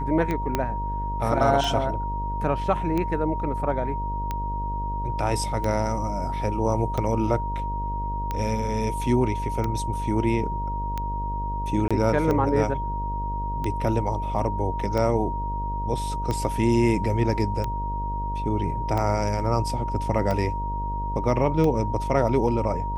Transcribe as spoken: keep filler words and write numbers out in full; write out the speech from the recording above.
دماغي كلها. انا ارشح لك. فترشح لي ايه كده ممكن نتفرج عليه؟ انت عايز حاجة حلوة؟ ممكن اقول لك آه، فيوري. في فيلم اسمه فيوري. فيوري ده بيتكلم الفيلم عن ايه ده؟ ده بيتكلم عن حرب وكده. وبص، القصة فيه جميلة جدا. فيوري انت ه- يعني انا انصحك تتفرج عليه. فجرب لي وبتفرج عليه وقول لي رأيك.